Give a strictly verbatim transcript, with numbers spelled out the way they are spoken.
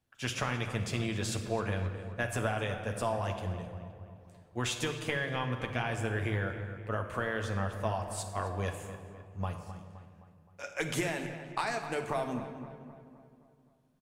just trying to continue to support him. That's about it. That's all I can do. We're still carrying on with the guys that are here, but our prayers and our thoughts are with Mike. Again, I have no problem